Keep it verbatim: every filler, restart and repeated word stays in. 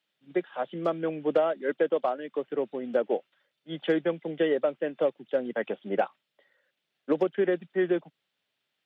이백사십만 명보다 십 배 더 많을 것으로 보인다고 이 질병통제예방센터 국장이 밝혔습니다. 로버트 레드필드 국